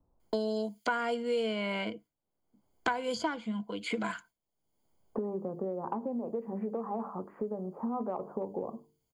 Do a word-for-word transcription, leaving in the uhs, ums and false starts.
我八月八月下旬回去吧。对的对的，而且每个城市都还有好吃的，你千万不要错过。